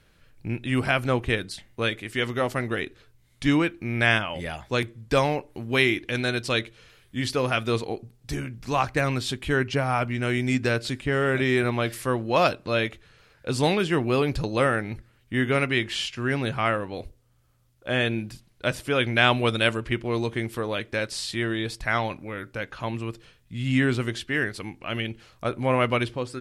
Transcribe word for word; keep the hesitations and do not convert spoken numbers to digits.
You have no kids. Like, if you have a girlfriend, great. Do it now. Yeah. Like, don't wait. And then it's like, you still have those, old, dude, lock down the secure job. You know, you need that security. And I'm like, for what? Like, as long as you're willing to learn, you're going to be extremely hireable. And I feel like now more than ever, people are looking for, like, that serious talent where that comes with years of experience. I mean, one of my buddies posted